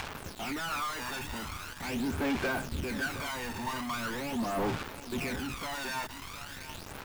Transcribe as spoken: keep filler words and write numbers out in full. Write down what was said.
I'm not Hare Krishna. I just think that, that that guy is one of my role models because he started out